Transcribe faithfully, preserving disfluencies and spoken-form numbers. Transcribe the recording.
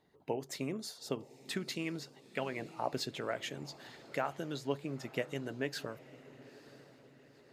both teams, so two teams going in opposite directions. Gotham is looking to get in the mix for